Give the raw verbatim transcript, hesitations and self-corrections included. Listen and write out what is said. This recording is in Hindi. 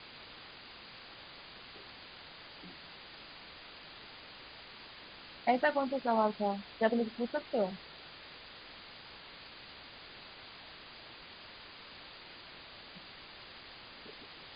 ऐसा कौन सा सवाल था? क्या तुम मुझे पूछ सकते हो?